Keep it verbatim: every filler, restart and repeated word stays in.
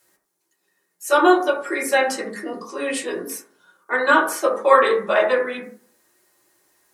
Some of the presented conclusions are not supported by the re